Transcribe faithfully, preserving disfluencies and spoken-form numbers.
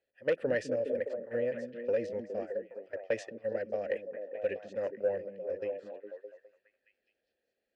I make for myself an experience of blazing fire. I place it near my body, but it does not warm me in the least.